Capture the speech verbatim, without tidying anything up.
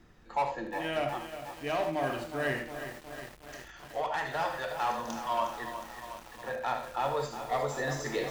Coffin. Yeah, the album art is great. Well, I love the album art. It, I, I was I was the instigator